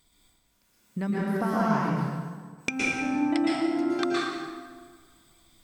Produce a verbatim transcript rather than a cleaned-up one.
Number five.